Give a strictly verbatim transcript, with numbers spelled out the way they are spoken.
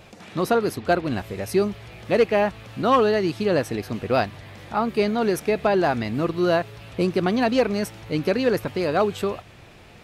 No salve su cargo en la federación, Gareca no volverá a dirigir a la selección peruana, aunque no les quepa la menor duda en que mañana viernes, en que arriba el estratega gaucho